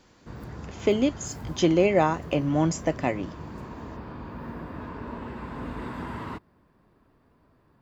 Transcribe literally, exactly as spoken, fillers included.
Philips, Gilera and Monster Curry.